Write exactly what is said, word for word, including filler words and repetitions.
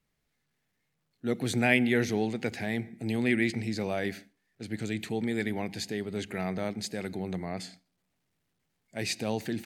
Luke was nine years old at the time, and the only reason he's alive is because he told me that he wanted to stay with his granddad instead of going to Mass. I still feel